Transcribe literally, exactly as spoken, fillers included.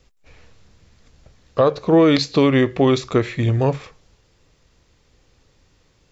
открой историю поиска фильмов